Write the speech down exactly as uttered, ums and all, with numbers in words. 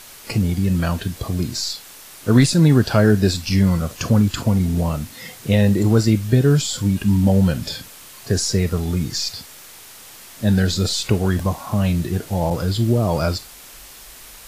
Canadian Mounted Police. I recently retired this June of twenty twenty-one, and it was a bittersweet moment, to say the least. And there's a story behind it all as well, as